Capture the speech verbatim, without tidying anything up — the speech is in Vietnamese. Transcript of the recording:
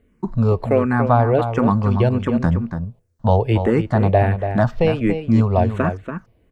ngừa coronavirus cho mọi người dân trong tỉnh. Bộ Y tế Canada đã phê duyệt nhiều loại pháp